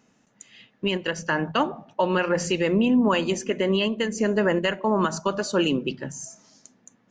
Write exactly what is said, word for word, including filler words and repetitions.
Mientras tanto, Homer recibe mil muelles que tenía intención de vender como mascotas olímpicas.